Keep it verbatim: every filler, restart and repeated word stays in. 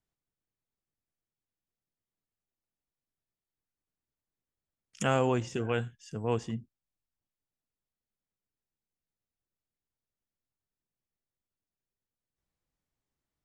Ah oui, c'est vrai, c'est vrai aussi.